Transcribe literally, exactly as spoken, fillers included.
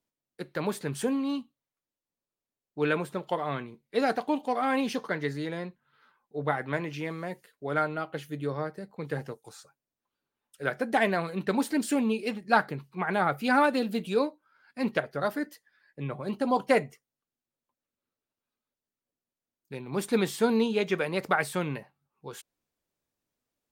أنت مسلم سني والّا مسلم قرآني؟ إذا تقول قرآني شكرًا جزيلًا، وبعد ما نجي يمك ولا نناقش فيديوهاتك وانتهت القصة. إذا تدعي أنه أنت مسلم سني إذ لكن معناها في هذا الفيديو أنت اعترفت أنه أنت مرتد. لأن المسلم السني يجب أن يتبع السنة.